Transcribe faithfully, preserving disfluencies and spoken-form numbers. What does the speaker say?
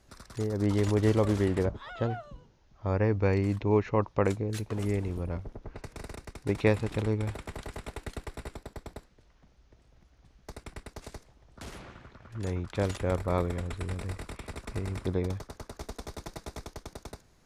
ये अभी ये मुझे लॉबी भेज देगा, चल। अरे भाई दो शॉट पड़ गए लेकिन ये नहीं मरा भाई, कैसा चलेगा? नहीं चल यार, भाग यहाँ से, नहीं चलेगा।